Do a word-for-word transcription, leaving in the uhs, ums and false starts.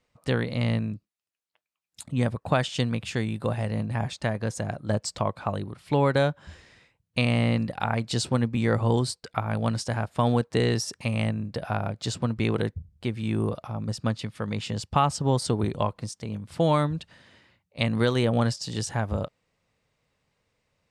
there and you have a question, make sure you go ahead and hashtag us at Let's Talk Hollywood Florida. And I just want to be your host. I want us to have fun with this, and uh, just want to be able to give you um, as much information as possible so we all can stay informed. And really, I want us to just have a